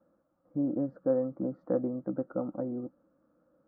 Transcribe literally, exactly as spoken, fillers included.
He is currently studying to become a youth